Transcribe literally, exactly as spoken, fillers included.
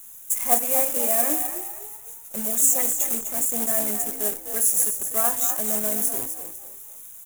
It's heavier here and more centrally pressing down into the bristles of the brush, and then I'm sort of